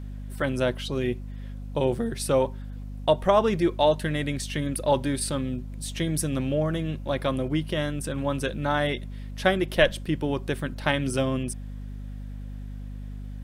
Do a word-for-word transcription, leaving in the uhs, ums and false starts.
friends actually over. So I'll probably do alternating streams. I'll do some streams in the morning, like on the weekends, and ones at night, trying to catch people with different time zones.